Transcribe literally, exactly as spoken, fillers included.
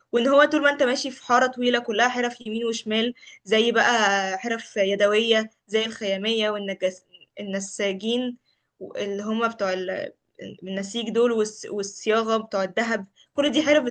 وان هو طول ما انت ماشي في حارة طويلة كلها حرف يمين وشمال، زي بقى حرف يدوية زي الخيامية والنجس النساجين، اللي هما بتوع ال- النسيج دول، والس- والصياغة بتوع الذهب. كل دي حرف